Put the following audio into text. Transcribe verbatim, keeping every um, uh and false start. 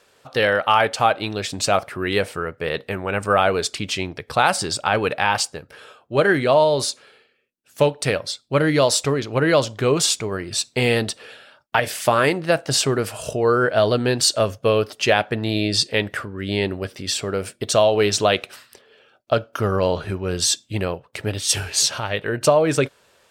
there, I taught English in South Korea for a bit. And whenever I was teaching the classes, I would ask them, what are y'all's folk tales? What are y'all's stories? What are y'all's ghost stories? And I find that the sort of horror elements of both Japanese and Korean with these sort of, it's always like a girl who was, you know, committed suicide, or it's always like